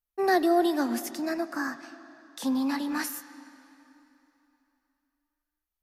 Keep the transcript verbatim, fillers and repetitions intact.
どんな料理がお好きなのか気になります。